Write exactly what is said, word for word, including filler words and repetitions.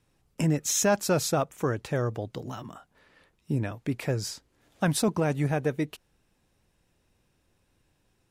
And it sets us up for a terrible dilemma, you know, because I'm so glad you had that vacation.